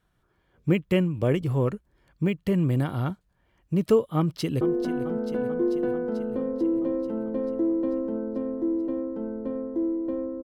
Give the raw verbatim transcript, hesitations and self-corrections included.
ᱢᱤᱫᱴᱮᱱ ᱵᱟᱹᱲᱤᱡ ᱦᱚᱨ ᱢᱤᱫᱴᱮᱱ ᱢᱮᱱᱟᱜᱼᱟ᱾ ᱱᱤᱛᱚᱜ ᱟᱢ ᱪᱮᱫ ᱞᱮᱠᱟᱢ ᱪᱮᱫ ᱞᱮᱠᱟᱢ ᱪᱮᱫ ᱞᱮᱠᱟᱢ ᱪᱮᱫ ᱞᱮᱠᱟᱢ ᱪᱮᱫ ᱞᱮᱠᱟᱢ ᱪᱮᱫ ᱞᱮᱠᱟᱢ ᱪᱮᱫ ᱞᱮᱠᱟᱢ ᱪᱮᱫ ᱞᱮᱠᱟᱢ